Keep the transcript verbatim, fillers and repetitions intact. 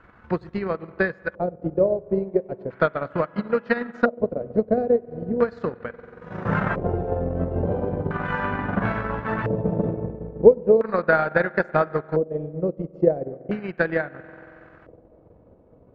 positivo ad un test antidoping, accertata la sua innocenza, potrà giocare gli U S Open. Buongiorno da Dario Castaldo con il notiziario in italiano.